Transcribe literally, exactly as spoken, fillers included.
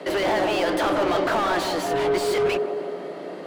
It's been heavy on top of my conscience. This shit be